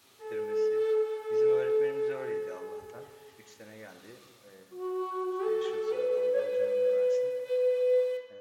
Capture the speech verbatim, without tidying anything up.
Bizim öğretmenimiz öyleydi Allah'tan. Üç sene geldi.